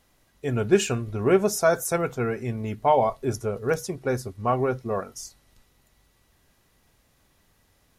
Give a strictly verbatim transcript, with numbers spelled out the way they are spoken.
In addition, the Riverside Cemetery in Neepawa is the resting place of Margaret Laurence.